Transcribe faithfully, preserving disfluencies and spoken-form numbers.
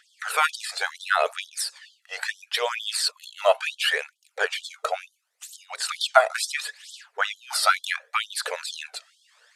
Thank you for doing that, please. You can join us on our Patreon, patreon.com forward slash backlisted, where you also get bonus content.